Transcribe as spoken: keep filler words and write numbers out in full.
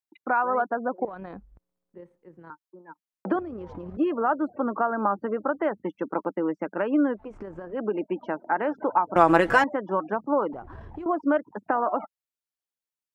правила та закони. До нинішніх дій владу спонукали масові протести, що прокотилися країною після загибелі під час арешту афроамериканця Джорджа Флойда. Його смерть стала